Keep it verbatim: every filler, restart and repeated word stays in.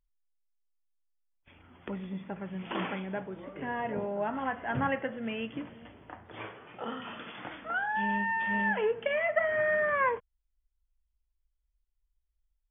Hoje a gente tá fazendo campanha da Boticário. A maleta, a maleta de make. Ai, que